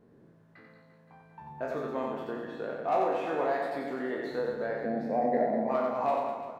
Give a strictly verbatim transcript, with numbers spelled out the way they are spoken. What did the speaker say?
That's what the bumper sticker said. I wasn't sure what Acts two thirty-eight said back then, so I got my Bible out.